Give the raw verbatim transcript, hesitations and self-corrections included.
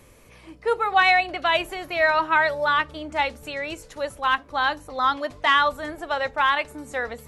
Cooper Wiring Devices, the AeroHeart locking type series twist lock plugs, along with thousands of other products and services.